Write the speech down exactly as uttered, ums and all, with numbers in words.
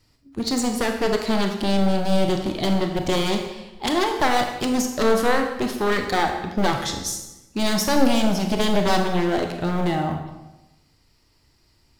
which is exactly the kind of game you need at the end of the day. And I thought it was over before it got obnoxious. You know, some games you get into them and you're like, oh no.